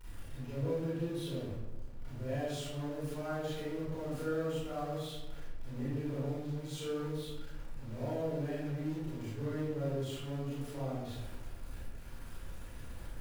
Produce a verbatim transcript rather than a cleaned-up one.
And Jehovah did so. The vast swarm of flies came upon Pharaoh's palace and into the homes of the servants, and all the land of Egypt was ruined by the swarms of flies.